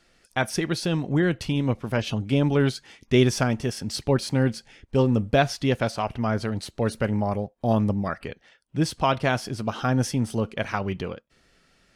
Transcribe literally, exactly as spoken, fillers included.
At SaberSim, we're a team of professional gamblers, data scientists, and sports nerds building the best D F S optimizer and sports betting model on the market. This podcast is a behind-the-scenes look at how we do it.